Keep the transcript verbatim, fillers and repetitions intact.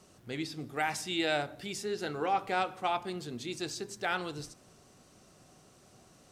maybe some grassy uh, pieces and rock outcroppings, and Jesus sits down with his